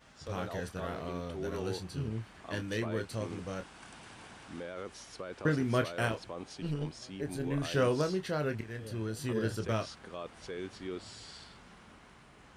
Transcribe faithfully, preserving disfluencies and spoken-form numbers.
so podcast that I uh, that I listened to, mm-hmm. and they were talking about pretty much out. Mm-hmm. It's a new show. Let me try to get into it and see what it's about.